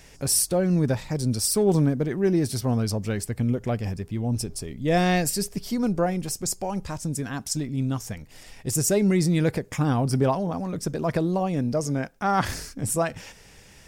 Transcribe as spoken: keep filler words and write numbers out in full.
a stone with a head and a sword on it, but it really is just one of those objects that can look like a head if you want it to. Yeah, it's just the human brain just we're spotting patterns in absolutely nothing. It's the same reason you look at clouds and be like, oh, that one looks a bit like a lion, doesn't it? Ah, it's like...